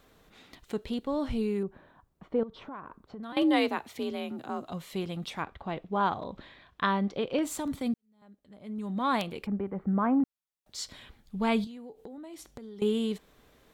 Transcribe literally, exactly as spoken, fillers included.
For people who feel trapped, and I know that feeling of, of feeling trapped quite well, and it is something in your mind, it can be this mindset where you almost believe